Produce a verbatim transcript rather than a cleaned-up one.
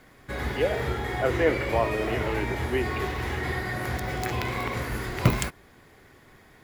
Yeah, I was thinking of Kevon Looney earlier this week.